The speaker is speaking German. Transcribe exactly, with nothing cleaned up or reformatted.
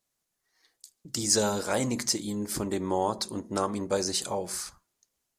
Dieser reinigte ihn von dem Mord und nahm ihn bei sich auf.